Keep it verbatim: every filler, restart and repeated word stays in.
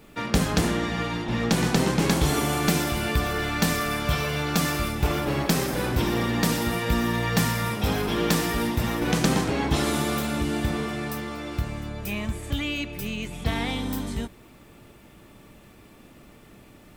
In sleep he sang to